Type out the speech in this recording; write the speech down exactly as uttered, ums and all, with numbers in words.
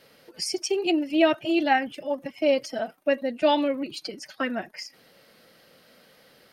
sitting in the V I P lounge of the theatre when the drama reached its climax.